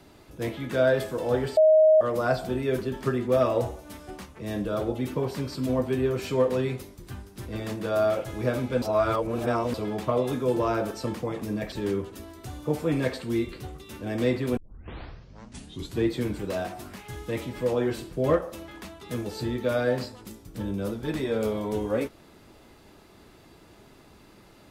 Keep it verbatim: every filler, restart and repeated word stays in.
Thank you guys for all your support. Our last video did pretty well, and uh, we'll be posting some more videos shortly. And uh, we haven't been live one now, so we'll probably go live at some point in the next two, hopefully next week, and I may do an so stay tuned for that. Thank you for all your support, and we'll see you guys in another video, right?